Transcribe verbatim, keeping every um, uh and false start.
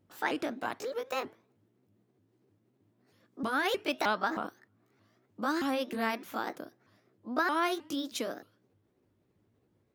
fight a battle with them? My Pitavaha, my grandfather, my teacher.